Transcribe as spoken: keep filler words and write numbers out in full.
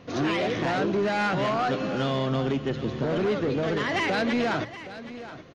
Cándida. No, no grites que está. No grites, no grites. Cándida.